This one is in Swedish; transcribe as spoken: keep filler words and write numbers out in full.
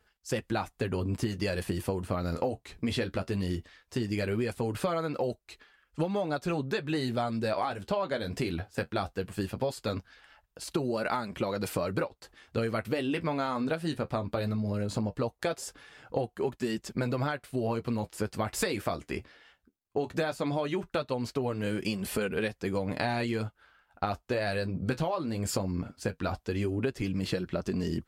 Sepp Blatter då, den tidigare FIFA-ordföranden, och Michel Platini, tidigare UEFA-ordföranden, och vad många trodde blivande och arvtagaren till Sepp Blatter på FIFA-posten, står anklagade för brott. Det har ju varit väldigt många andra FIFA-pampar inom åren som har plockats och åkt dit, men de här två har ju på något sätt varit safe alltid. Och det som har gjort att de står nu inför rättegång är ju att det är en betalning som Sepp Blatter gjorde till Michel Platini